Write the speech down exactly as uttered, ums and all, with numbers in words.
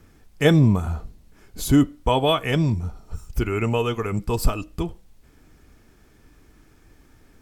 M. Suppa var M. Tror de hadde glemt å selte.